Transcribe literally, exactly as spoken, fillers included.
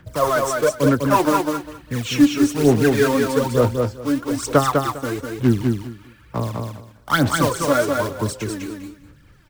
undercover and shoot this little video until the sprinkles stop. Do, do. Uh, I am so excited about this, Judy.